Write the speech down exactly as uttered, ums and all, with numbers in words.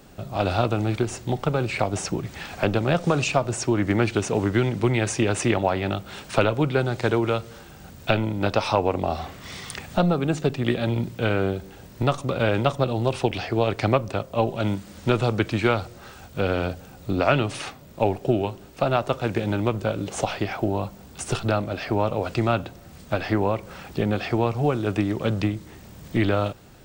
على هذا المجلس من قبل الشعب السوري. عندما يقبل الشعب السوري بمجلس أو ببنية سياسية معينة فلا بد لنا كدولة أن نتحاور معها. أما بالنسبة لأن نقبل أو نرفض الحوار كمبدأ أو أن نذهب باتجاه العنف أو القوة، فأنا أعتقد بأن المبدأ الصحيح هو استخدام الحوار أو اعتماد الحوار، لأن الحوار هو الذي يؤدي إلى